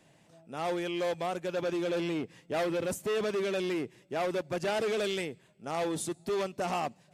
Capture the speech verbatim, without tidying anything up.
ನಾವು ಎಲ್ಲೋ ಮಾರ್ಗದ ಬದಿಗಳಲ್ಲಿ, ಯಾವುದೋ ರಸ್ತೆಯ ಬದಿಗಳಲ್ಲಿ, ಯಾವುದೋ ಬಜಾರುಗಳಲ್ಲಿ ನಾವು ಸುತ್ತುವಂತಹ